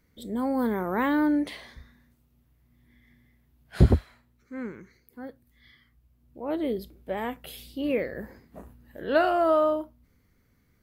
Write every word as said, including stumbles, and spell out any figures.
There's no one around. Hmm. What? What is back here? Hello?